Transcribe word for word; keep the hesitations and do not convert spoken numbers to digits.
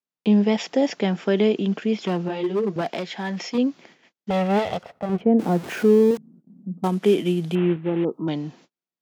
Investors can further increase their value by enhancing level expansion or through complete redevelopment.